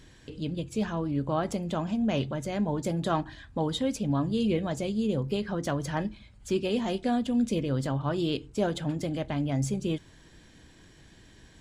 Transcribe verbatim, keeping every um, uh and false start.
染疫之後，如果症狀輕微或者冇症狀，無需前往醫院或者醫療機構就診，自己喺家中治療就可以。只有重症嘅病人先至